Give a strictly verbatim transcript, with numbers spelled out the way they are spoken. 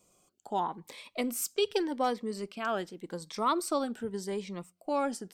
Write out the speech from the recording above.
calm. And speaking about musicality, because drum solo improvisation, of course, it